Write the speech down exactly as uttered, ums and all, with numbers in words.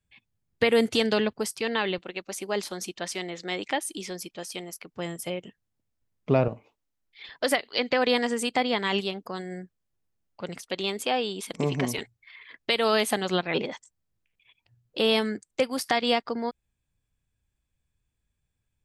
pero entiendo lo cuestionable porque pues igual son situaciones médicas y son situaciones que pueden ser, Claro, o sea, en teoría necesitarían a alguien con, con experiencia y ujú. certificación, pero esa no es la realidad. Em, ¿te gustaría como